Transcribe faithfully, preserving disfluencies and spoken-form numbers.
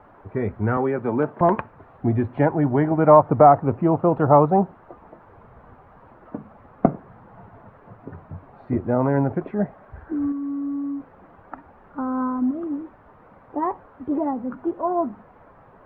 Okay, now we have the lift pump. We just gently wiggled it off the back of the fuel filter housing. See it down there in the picture? Mm, uh, maybe. That, yeah, that's the old